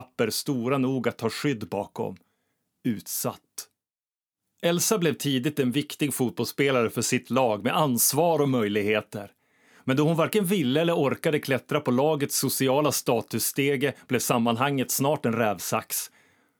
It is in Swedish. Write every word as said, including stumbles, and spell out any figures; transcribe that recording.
papper stora nog att ta skydd bakom. Utsatt. Elsa blev tidigt en viktig fotbollsspelare för sitt lag med ansvar och möjligheter. Men då hon varken ville eller orkade klättra på lagets sociala statusstege blev sammanhanget snart en rävsax.